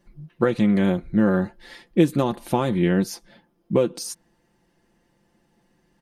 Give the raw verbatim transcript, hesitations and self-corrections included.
breaking a mirror is not five years, but